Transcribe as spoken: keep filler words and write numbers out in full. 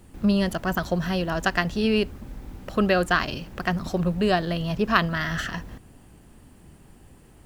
มีเงินจากประกันสังคมให้อยู่แล้วจากการที่คุณเบลจ่ายประกันสังคมทุกเดือนอะไรเงี้ยที่ผ่านมาค่ะ